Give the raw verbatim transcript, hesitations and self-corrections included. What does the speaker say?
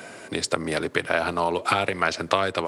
niistä mielipide. Ja hän on ollut äärimmäisen taitava